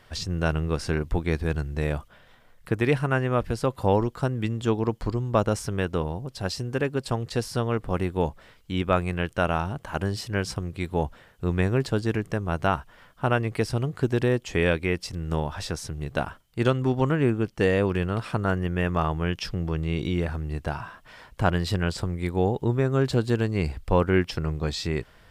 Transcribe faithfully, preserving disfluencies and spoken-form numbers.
하신다는 것을 보게 되는데요. 그들이 하나님 앞에서 거룩한 민족으로 부름받았음에도 자신들의 그 정체성을 버리고 이방인을 따라 다른 신을 섬기고 음행을 저지를 때마다 하나님께서는 그들의 죄악에 진노하셨습니다. 이런 부분을 읽을 때 우리는 하나님의 마음을 충분히 이해합니다. 다른 신을 섬기고 음행을 저지르니 벌을 주는 것이